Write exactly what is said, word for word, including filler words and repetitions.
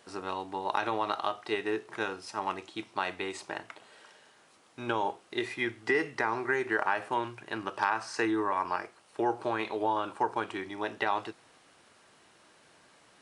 is available. I don't want to update it because I want to keep my baseband. No, if you did downgrade your iPhone in the past, say you were on like four point one, four point two, and you went down to